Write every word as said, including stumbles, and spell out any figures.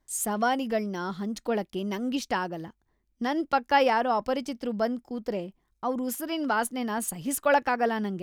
ಸವಾರಿಗಳ್ನ ಹಂಚ್ಕೊಳಕ್ಕೆ ನಂಗಿಷ್ಟ ಆಗಲ್ಲ. ನನ್ ಪಕ್ಕ ಯಾರೋ ಅಪರಿಚಿತ್ರು ಬಂದ್ ಕೂತ್ರೆ ಅವ್ರ್ ಉಸಿರಿನ್ ವಾಸ್ನೆನ ಸಹಿಸ್ಕೊಳಕ್ಕಾಗಲ್ಲ ನಂಗೆ.